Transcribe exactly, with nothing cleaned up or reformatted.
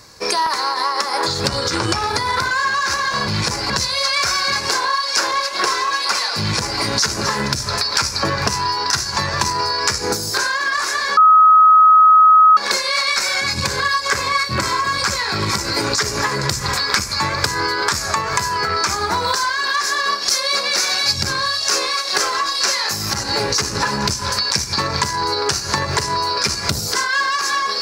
God, don't you know that